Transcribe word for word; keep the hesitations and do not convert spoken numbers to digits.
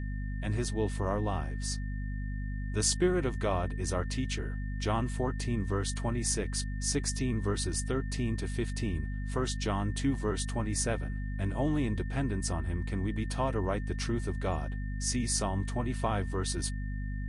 and His will for our lives. The Spirit of God is our teacher, John fourteen verse twenty-six, sixteen verses thirteen to fifteen, First John two verse twenty-seven, and only in dependence on Him can we be taught aright the truth of God, see Psalm twenty-five verses